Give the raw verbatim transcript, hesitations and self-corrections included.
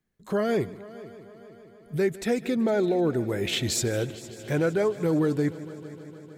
Crying. "They've taken my Lord away," she said, "and I don't know where they've